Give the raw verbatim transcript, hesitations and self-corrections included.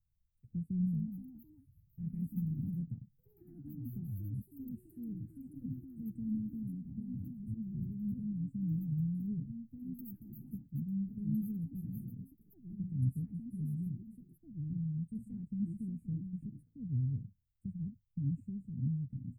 陀飞诺，大概是哪个岛？岛就是在加拿大的话，就是海边刚好像没有那么热，是肯定跟热带的感觉不太一样。嗯，就夏天去的时候不是特别热，就是还蛮舒服的那个感觉。